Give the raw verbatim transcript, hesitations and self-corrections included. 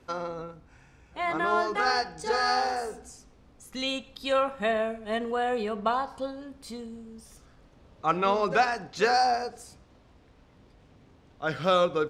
Uh, and all that jazz. Slick your hair and wear your bottle shoes. And all that jazz. I heard a